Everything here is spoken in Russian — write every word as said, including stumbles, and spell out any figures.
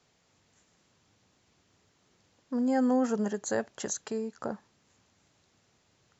мне нужен рецепт чизкейка